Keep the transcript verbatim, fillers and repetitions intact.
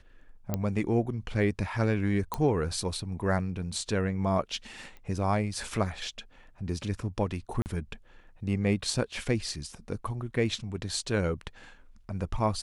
and when the organ played the Hallelujah chorus or some grand and stirring march, his eyes flashed and his little body quivered, and he made such faces that the congregation were disturbed, and the parson